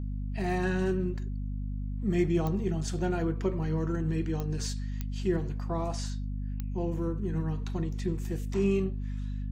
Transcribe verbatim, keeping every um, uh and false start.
and maybe on, you know, so then I would put my order in maybe on this here on the cross over, you know, around twenty-two fifteen.